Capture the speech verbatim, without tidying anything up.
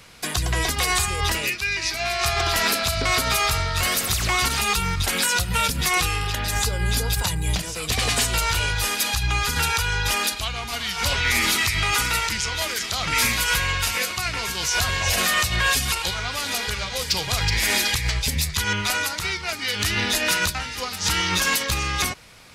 Sonido Fania noventa y siete. Para Marilloni y Somores Javi, hermanos Lozano, con la banda de la Ocho Valle, Analina Nielín, Antoancín.